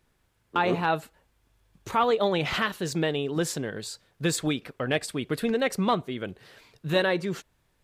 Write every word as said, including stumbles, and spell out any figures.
Mm-hmm. I have probably only half as many listeners this week or next week, between the next month even, than I do